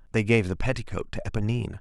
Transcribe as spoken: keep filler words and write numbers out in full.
they gave the petticoat to Éponine.